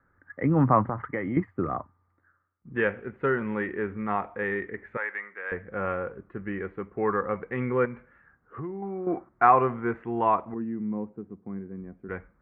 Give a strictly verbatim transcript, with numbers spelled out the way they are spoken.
England fans have to get used to that. Yeah, it certainly is not a exciting day uh, to be a supporter of England. Who out of this lot were you most disappointed in yesterday?